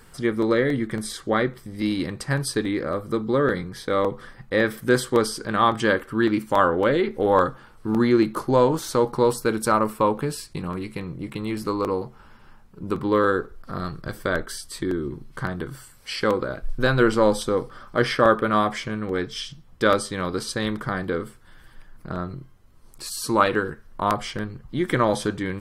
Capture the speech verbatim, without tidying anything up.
of the layer, you can swipe the intensity of the blurring. So if this was an object really far away or really close, so close that it's out of focus, you know, you can you can use the little the blur um, effects to kind of show that. Then there's also a sharpen option, which does, you know, the same kind of um, slider option. You can also do